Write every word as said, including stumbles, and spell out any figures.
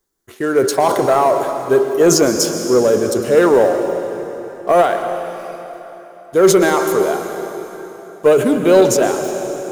here to talk about that isn't related to payroll? All right, there's an app for that. But who builds apps?